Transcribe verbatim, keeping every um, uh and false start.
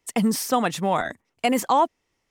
and so much more. And it's all